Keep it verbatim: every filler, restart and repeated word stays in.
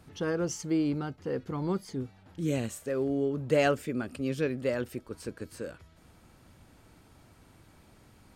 Večeras vi imate promociju? Jeste, u Delfima, knjižari Delfi kod S K C-a.